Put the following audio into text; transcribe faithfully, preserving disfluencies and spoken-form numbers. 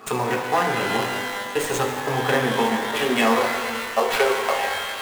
Самоврядування, ну, це за окремі положення, але